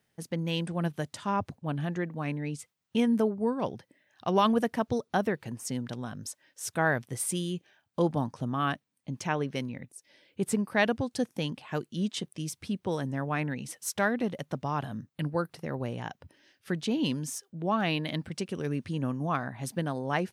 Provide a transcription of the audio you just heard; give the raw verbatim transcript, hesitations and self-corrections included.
has been named one of the top one hundred wineries in the world, along with a couple other consumed alums, Scar of the Sea, Au Bon Clément, and Tally Vineyards. It's incredible to think how each of these people and their wineries started at the bottom and worked their way up. For James, wine, and particularly Pinot Noir, has been a life